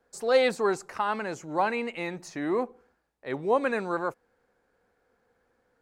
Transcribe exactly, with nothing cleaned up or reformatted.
Slaves were as common as running into a woman in river.